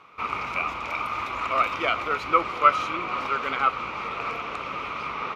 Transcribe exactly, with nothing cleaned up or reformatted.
Yeah. All right, yeah, there's no question they're going to have